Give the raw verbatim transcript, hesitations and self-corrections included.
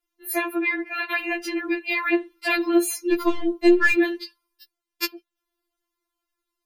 In South America, I had dinner with Aaron, Douglas, Nicole, and Raymond.